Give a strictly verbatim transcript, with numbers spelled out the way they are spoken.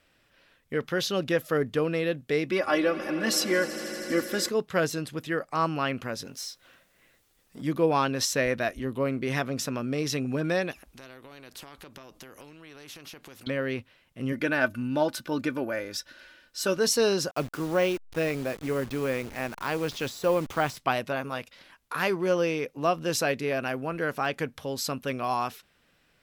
your personal gift for a donated baby item, and this year, your physical presence with your online presence. You go on to say that you're going to be having some amazing women that are going to talk about their own relationship with Mary, and you're going to have multiple giveaways. So this is a great thing that you're doing, and I was just so impressed by it that I'm like, I really love this idea, and I wonder if I could pull something off